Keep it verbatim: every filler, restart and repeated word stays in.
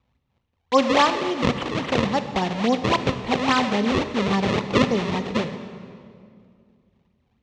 ઓડલાની દક્ષિણ સરહદ પર મોટા પથ્થરના દરિયા કિનારે ઉતરેલા છે.